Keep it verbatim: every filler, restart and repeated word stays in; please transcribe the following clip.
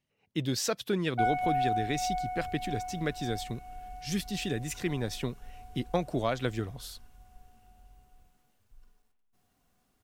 et de s'abstenir de reproduire des récits qui perpétuent la stigmatisation, justifient la discrimination et encouragent la violence.